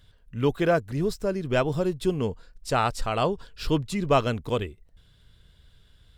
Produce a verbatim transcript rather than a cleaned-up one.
লোকেরা গৃহস্থালির ব্যবহারের জন্য চা ছাড়াও সবজির বাগান করে।